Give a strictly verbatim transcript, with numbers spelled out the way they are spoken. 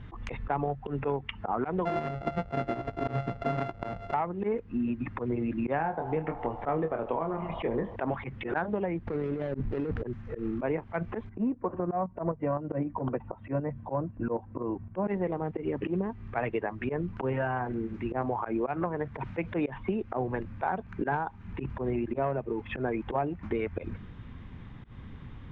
estamos junto hablando con estable y disponibilidad también responsable para todas las regiones. Estamos gestionando la disponibilidad del pellet en, en varias partes y por otro lado estamos llevando ahí conversaciones con los productores de la materia prima para que también puedan, digamos, ayudarnos en este aspecto y así aumentar la disponibilidad o la producción habitual de pellets.